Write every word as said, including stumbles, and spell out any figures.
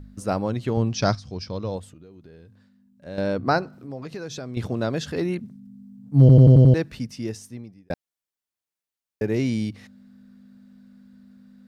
زمانی که اون شخص خوشحال و آسوده بوده. من موقعی که داشتم میخوندمش خیلی مورد پی تی اس دی میدیدم. ای